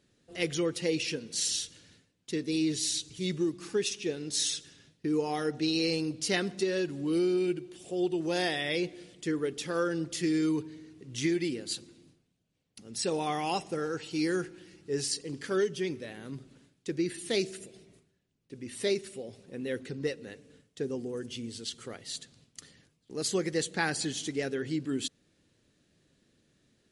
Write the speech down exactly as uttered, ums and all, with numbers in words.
exhortations to these Hebrew Christians who are being tempted, wooed, pulled away to return to Judaism. And so our author here is encouraging them to be faithful, to be faithful in their commitment to the Lord Jesus Christ. Let's look at this passage together, Hebrews